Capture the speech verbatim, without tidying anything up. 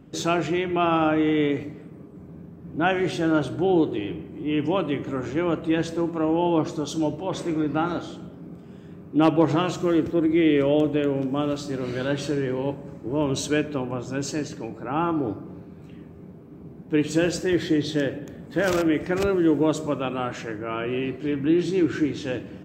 sažima i najviše nas budi i vodi kroz život jeste upravo ovo što smo postigli danas na božanskoj liturgiji ovde u manastiru Mileševi, u ovom svetom Vaznesenskom hramu, pričestivši se telom i krvlju Gospoda našega i približivši se